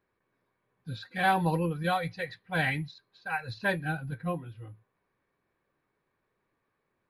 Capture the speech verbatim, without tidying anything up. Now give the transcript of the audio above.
The scale model of the architect's plans sat at the centre of the conference room.